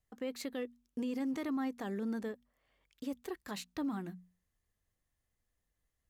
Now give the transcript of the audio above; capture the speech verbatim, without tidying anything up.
അപേക്ഷകൾ നിരന്തരമായി തള്ളുന്നത് എത്ര കഷ്ടമാണ്.